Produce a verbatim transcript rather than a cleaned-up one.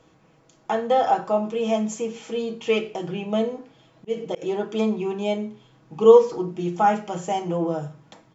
Under a comprehensive free trade agreement with the European Union growth would be five percent lower